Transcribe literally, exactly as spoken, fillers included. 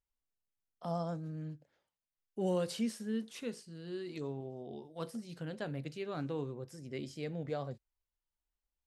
嗯，我其实确实有我自己，可能在每个阶段都有我自己的一些目标和。